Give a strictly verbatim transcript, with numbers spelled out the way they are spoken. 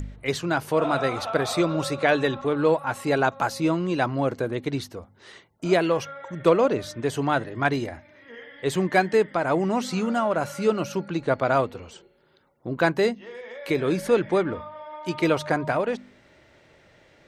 Es una forma de expresión musical del pueblo hacia la pasión y la muerte de Cristo y a los dolores de su madre, María. Es un cante para unos y una oración o súplica para otros. Un cante que lo hizo el pueblo y que los cantaores